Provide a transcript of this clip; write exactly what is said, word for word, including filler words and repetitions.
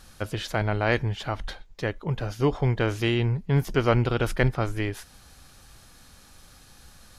er sich seiner Leidenschaft, der Untersuchung der Seen, insbesondere des Genfersees.